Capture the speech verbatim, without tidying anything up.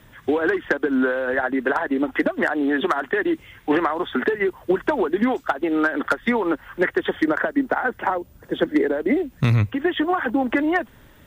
وليس بال يعني بالعادي من قدم، يعني جمعه التالي وجمعه ونص التالي والتو لليوم قاعدين نقسيو ونكتشف في مخابي نتاع اسلحه ونكتشف في ارهابيين. كيفاش نوحدوا امكانيات